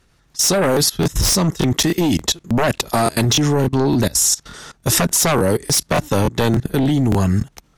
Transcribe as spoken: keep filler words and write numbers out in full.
Sorrows with something to eat, bread are endurable less. A fat sorrow is better than a lean one.